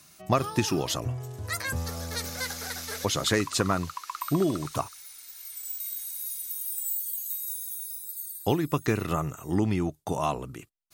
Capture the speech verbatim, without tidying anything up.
Martti Suosalo. Osa seitsemän. Luuta. Olipa kerran lumiukko Albi.